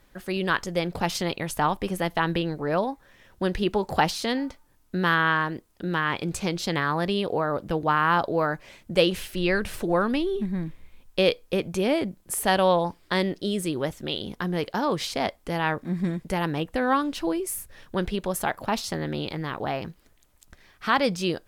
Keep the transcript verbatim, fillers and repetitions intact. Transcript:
for you not to then question it yourself, because if I'm being real, when people questioned my my intentionality or the why, or they feared for me, mm-hmm. it it did settle uneasy with me. I'm like, oh shit, did I mm-hmm. did I make the wrong choice? When people start questioning me in that way. How did you